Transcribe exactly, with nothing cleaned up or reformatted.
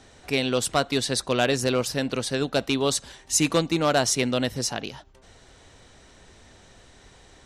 que en los patios escolares de los centros educativos sí continuará siendo necesaria.